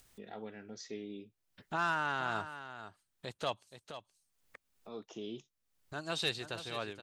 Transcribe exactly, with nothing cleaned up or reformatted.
Ah, bueno, no sé. Ah, stop, stop. Ok. No, no sé si No, estás no igual.